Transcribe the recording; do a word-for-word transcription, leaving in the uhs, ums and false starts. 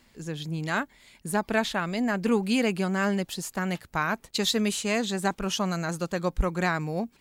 ze Żnina. Zapraszamy na drugi regionalny przystanek P A D. Cieszymy się, że zaproszono nas do tego programu.